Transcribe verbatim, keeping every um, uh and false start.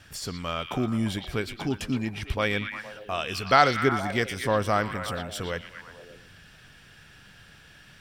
some uh, cool music, play, some cool tunage playing. Uh, is about as good as it gets as far as I'm concerned. So I